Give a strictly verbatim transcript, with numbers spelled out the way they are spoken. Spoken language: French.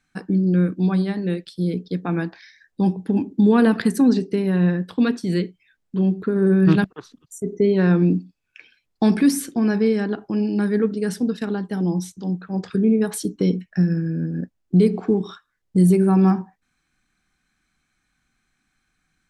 une moyenne qui est, qui est pas mal. Donc, pour moi, l'impression, j'étais euh, traumatisée. Donc, euh, j'ai l'impression que c'était. euh, En plus, on avait, on avait l'obligation de faire l'alternance. Donc, entre l'université, euh, les cours, les examens,